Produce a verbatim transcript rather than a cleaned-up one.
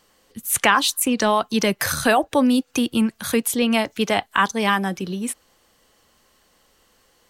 zu Gast sein hier in der Körpermitte in Kützlingen bei der Adriana Di Lis.